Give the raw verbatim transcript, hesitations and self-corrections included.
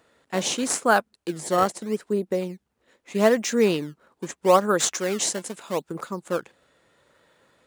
As she slept, exhausted with weeping, she had a dream which brought her a strange sense of hope and comfort.